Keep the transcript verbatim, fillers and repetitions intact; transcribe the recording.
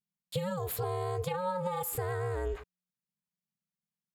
You've learned your lesson.